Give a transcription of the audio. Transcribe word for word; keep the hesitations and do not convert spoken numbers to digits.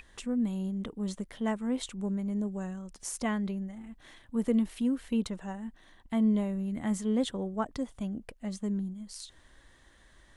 What remained was the cleverest woman in the world standing there within a few feet of her and knowing as little what to think as the meanest.